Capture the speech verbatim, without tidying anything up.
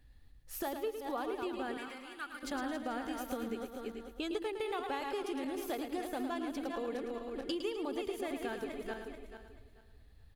Service quality బాలేదని నాకు చాలా బాధేస్తోంది. ఎందుకంటే నా ప్యాకేజీలను సరిగ్గా సంభాళించకపోవడం ఇది మొదటిసారి కాదు.